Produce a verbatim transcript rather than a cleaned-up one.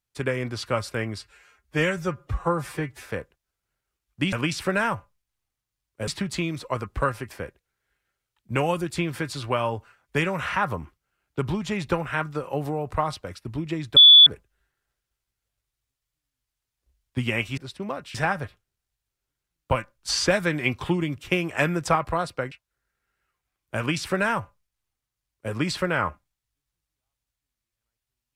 today and discuss things. They're the perfect fit. These, at least for now. These two teams are the perfect fit. No other team fits as well. They don't have them. The Blue Jays don't have the overall prospects. The Blue Jays don't have it. The Yankees, is too much. Have it. But seven, including King and the top prospect, at least for now. At least for now.